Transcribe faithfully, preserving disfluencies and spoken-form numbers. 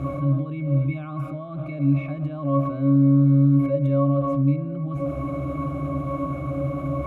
اضرب بعصاك الحجر فانفجرت منه